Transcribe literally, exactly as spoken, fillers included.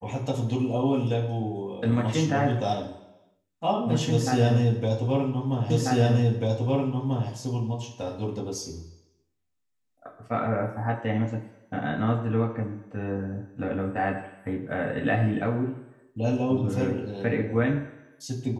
وحتى في الدور الاول لعبوا الماتشين ماتش برضو تعادل. تعادل. اه ماشي، الماتشين بس تعادل. يعني باعتبار ان هم الماتشين بس تعادل. يعني باعتبار ان هم هيحسبوا الماتش بتاع الدور ده بس يعني. ف- فحتى يعني مثلا انا قصدي اللي هو كانت لو لو تعادل هيبقى الاهلي الاول لا الاول بفرق بفرق آه، اجوان. ست